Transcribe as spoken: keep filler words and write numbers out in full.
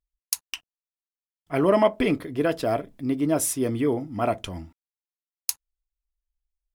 Aluora ma pink gi rachar nigi nyasiem yo maratong'.